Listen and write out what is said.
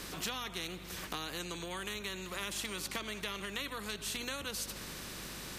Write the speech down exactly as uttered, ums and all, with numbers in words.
jogging uh, in the morning, and as she was coming down her neighborhood, she noticed